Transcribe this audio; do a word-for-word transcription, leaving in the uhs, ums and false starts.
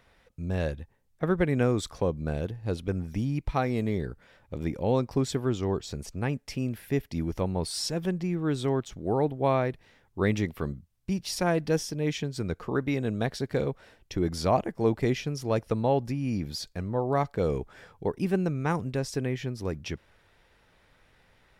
Med. Everybody knows Club Med has been the pioneer of the all-inclusive resort since nineteen fifty, with almost seventy resorts worldwide, ranging from beachside destinations in the Caribbean and Mexico to exotic locations like the Maldives and Morocco, or even the mountain destinations like Japan.